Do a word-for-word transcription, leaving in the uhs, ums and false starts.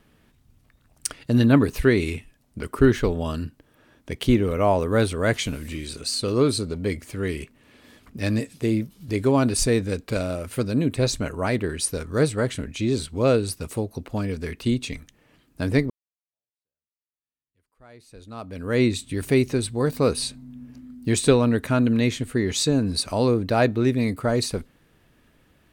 And then number three, the crucial one, the key to it all, the resurrection of Jesus. So those are the big three. And they they, they go on to say that uh, for the New Testament writers, the resurrection of Jesus was the focal point of their teaching. And think about it. If Christ has not been raised, your faith is worthless. You're still under condemnation for your sins. All who have died believing in Christ have